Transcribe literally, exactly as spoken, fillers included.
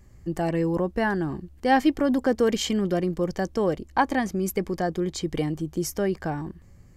europeană de a fi producători și nu doar importatori, a transmis deputatul Ciprian Titi Stoica.